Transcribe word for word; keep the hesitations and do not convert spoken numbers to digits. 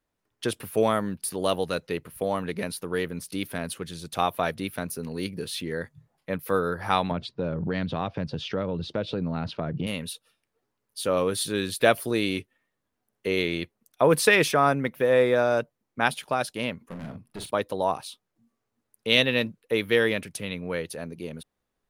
just perform to the level that they performed against the Ravens defense, which is a top five defense in the league this year, and for how much the Rams offense has struggled, especially in the last five games. So this is definitely a, I would say a Sean McVay uh, masterclass game from him, despite the loss, and in a very entertaining way to end the game.